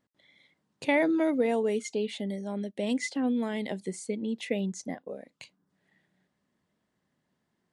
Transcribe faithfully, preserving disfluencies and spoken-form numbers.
Carramar railway station is on the Bankstown line of the Sydney Trains network.